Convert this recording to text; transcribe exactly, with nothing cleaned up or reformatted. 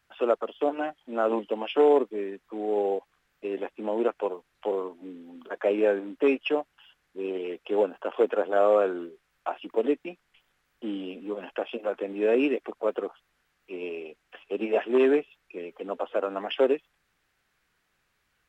una sola persona, un adulto mayor que tuvo eh, lastimaduras por, por la caída de un techo, eh, que bueno, esta fue trasladado al, a Cipolletti y, y bueno, está siendo atendida ahí. Después cuatro eh, heridas leves que, que no pasaron a mayores.